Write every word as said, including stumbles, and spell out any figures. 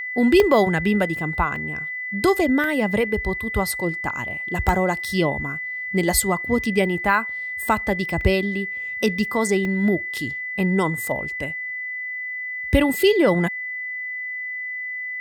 Un bimbo o una bimba di campagna dove mai avrebbe potuto ascoltare la parola chioma nella sua quotidianità fatta di capelli e di cose in mucchi e non folte? Per un figlio o una